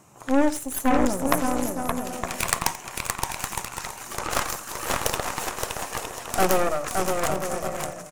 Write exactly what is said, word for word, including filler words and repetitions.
Where's the sound? Where's the sound? Other, other, other, other.